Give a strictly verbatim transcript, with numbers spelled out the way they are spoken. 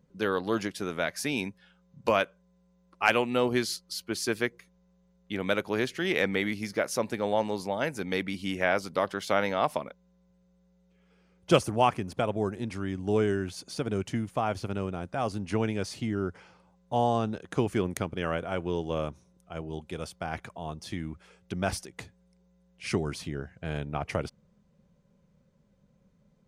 they're allergic to the vaccine, but I don't know his specific, you know, medical history, and maybe he's got something along those lines, and maybe he has a doctor signing off on it. Justin Watkins, Battleborn Injury Lawyers, seven oh two, five seven oh, nine thousand, joining us here on Cofield and Company. All right, I will uh, I will get us back onto domestic shores here and not try to